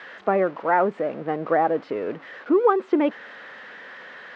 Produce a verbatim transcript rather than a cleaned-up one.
Inspire grousing than gratitude. Who wants to make